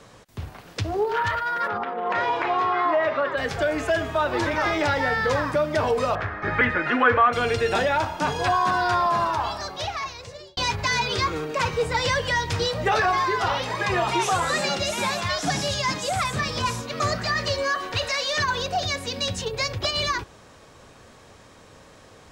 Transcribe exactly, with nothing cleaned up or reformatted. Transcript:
呢一個就係最新發明嘅機械人勇敢一號啦，係非常之威猛㗎，你哋睇下。哇！呢個機械人雖然大嚟㗎，但係其實有弱點。有弱點啊？咩弱點啊？我哋哋想知佢啲弱點係乜嘢？你冇阻住我，你就要留意聽日閃電傳真機啦。